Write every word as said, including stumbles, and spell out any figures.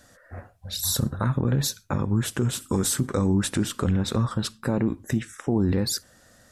Son árboles, arbustos o subarbustos con las hojas caducifolias.